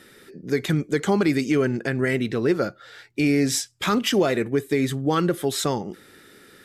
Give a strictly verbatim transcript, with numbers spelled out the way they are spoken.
The com- the comedy that you and, and Randy deliver is punctuated with these wonderful songs